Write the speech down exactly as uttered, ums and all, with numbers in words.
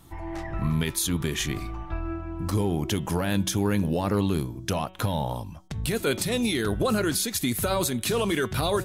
Mitsubishi. Go to grand touring waterloo dot com. Get the ten year, one hundred sixty thousand kilometer power